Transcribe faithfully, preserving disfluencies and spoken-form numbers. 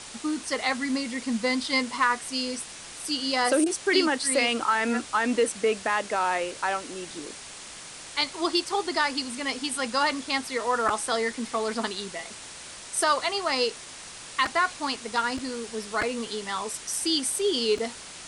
booths at every major convention, PAX East, C E S. So he's pretty E three. Much saying, I'm I'm this big bad guy, I don't need you. And, well, he told the guy he was gonna, he's like, go ahead and cancel your order, I'll sell your controllers on eBay. So anyway, at that point, the guy who was writing the emails C C'd